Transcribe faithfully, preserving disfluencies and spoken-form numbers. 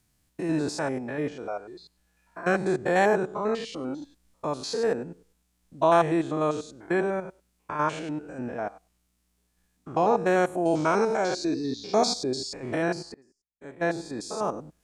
in the same nature, that is, and to bear the punishment of sin by his most bitter passion and death. God therefore manifested his justice against, against his Son